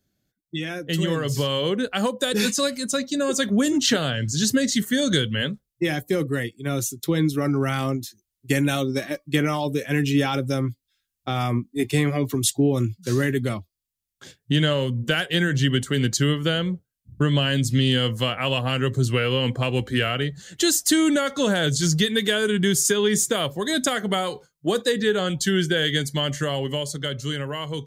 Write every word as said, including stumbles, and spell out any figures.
Yeah, in twins. Your abode. I hope that it's like it's like you know it's like wind chimes. It just makes you feel good, man. Yeah, I feel great. You know, it's the twins running around, getting out of the getting all the energy out of them. Um, they came home from school and they're ready to go. You know, that energy between the two of them reminds me of uh, Alejandro Pozuelo and Pablo Piatti. Just two knuckleheads just getting together to do silly stuff. We're going to talk about what they did on Tuesday against Montreal. We've also got Julian Araujo